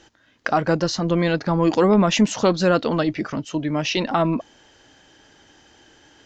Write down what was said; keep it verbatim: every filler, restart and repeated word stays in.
კარგად და სანდომიანად გამოიყურება, მაშინ მსხვერპლზე რატო უნდა იფიქრონ ცუდი, მაშინ ამ